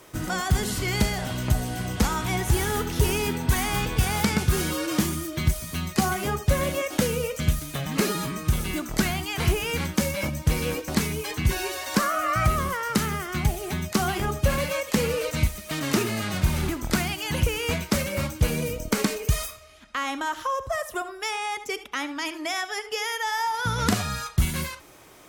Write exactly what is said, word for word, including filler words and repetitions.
I'm a hopeless romantic, I might never get